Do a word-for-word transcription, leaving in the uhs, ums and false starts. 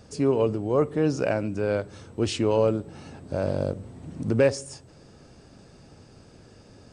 To you all the workers, and uh, wish you all uh, the best.